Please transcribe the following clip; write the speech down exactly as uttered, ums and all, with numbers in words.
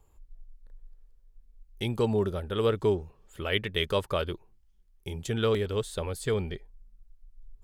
ఇంకో మూడు గంటల వరకు ఫ్లైట్ టేకాఫ్ కాదు. ఇంజిన్లో ఏదో సమస్య ఉంది.